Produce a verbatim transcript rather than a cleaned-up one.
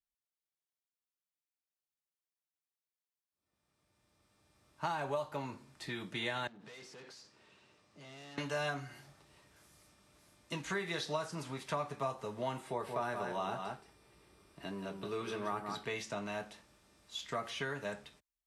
Hi, welcome to Beyond Basics. And um, in previous lessons we've talked about the one four five a lot, and the blues and rock is based on that structure, that